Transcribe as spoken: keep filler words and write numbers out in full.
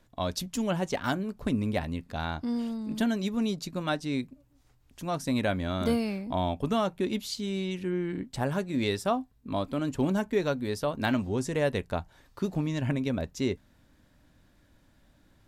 어, 집중을 하지 않고 있는 게 아닐까. 음. 저는 이분이 지금 아직 중학생이라면 네. 어, 고등학교 입시를 잘 하기 위해서 뭐, 또는 좋은 학교에 가기 위해서 나는 무엇을 해야 될까? 그 고민을 하는 게 맞지.